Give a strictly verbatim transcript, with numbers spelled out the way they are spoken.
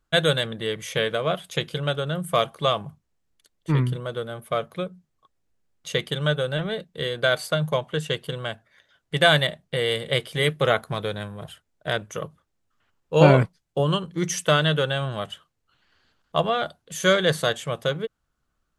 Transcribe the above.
Çekilme dönemi diye bir şey de var. Çekilme dönemi farklı ama. Hmm. Çekilme dönemi farklı. Çekilme dönemi e, dersten komple çekilme. Bir de hani e, ekleyip bırakma dönemi var. Add drop. O Evet. onun üç tane dönemi var. Ama şöyle saçma tabii.